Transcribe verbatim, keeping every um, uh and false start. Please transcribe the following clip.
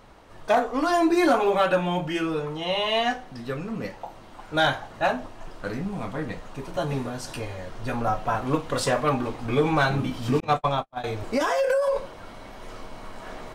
Kan lu yang bilang lu gak ada mobil, nyet. Di jam enam ya? Nah, kan? Hari ini mau ngapain ya? Kita tanding basket jam delapan. Lu persiapan belum? Belum mandi, belum ngapa-ngapain. Ya ayo dong.